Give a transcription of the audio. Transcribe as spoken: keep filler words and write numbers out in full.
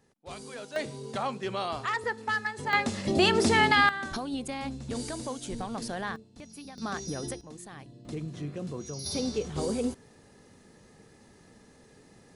環顧油劑搞唔掂啊！啱十八蚊箱點算啊？好易啫，用金寶廚房落水啦，一支一抹，油漬冇晒。認住金寶中，清潔好輕。